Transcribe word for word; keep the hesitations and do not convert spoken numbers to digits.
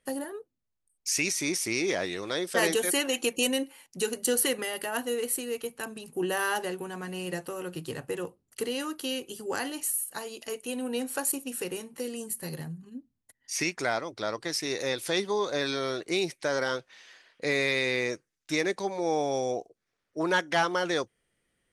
Instagram. Sí, sí, sí, hay una Sea, yo diferencia. sé de que tienen, yo, yo sé, me acabas de decir de que están vinculadas de alguna manera, todo lo que quiera, pero creo que igual es, hay, hay- tiene un énfasis diferente el Instagram. ¿M? Sí, claro, claro que sí. El Facebook, el Instagram, eh, tiene como una gama de opciones